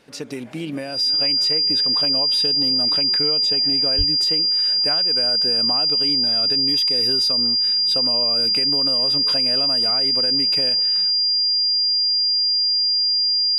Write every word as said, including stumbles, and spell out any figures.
Til at dele bil med os rent teknisk omkring opsætningen, omkring køreteknik og alle de ting, der har det været meget berigende, og den nysgerrighed, som, som er genvundet også omkring Allan og jeg, i hvordan vi kan